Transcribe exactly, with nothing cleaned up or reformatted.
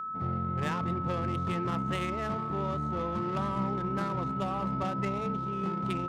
And I've been punishing myself for so long, and I was lost, but then he came.